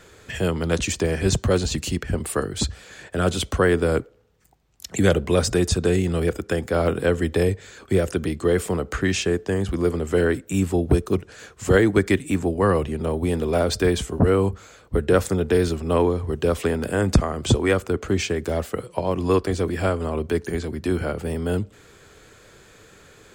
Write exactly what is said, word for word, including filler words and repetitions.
him and that you stay in his presence. You keep him first. And I just pray that you had a blessed day today. You know, you have to thank God every day. We have to be grateful and appreciate things. We live in a very evil, wicked, very wicked, evil world. You know, we in the last days for real. We're definitely in the days of Noah. We're definitely in the end time. So we have to appreciate God for all the little things that we have and all the big things that we do have. Amen.